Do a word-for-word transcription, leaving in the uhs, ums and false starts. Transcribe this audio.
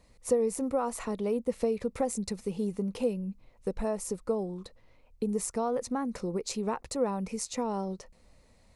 Sir Isumbras had laid the fatal present of the heathen king, the purse of gold, in the scarlet mantle which he wrapped around his child.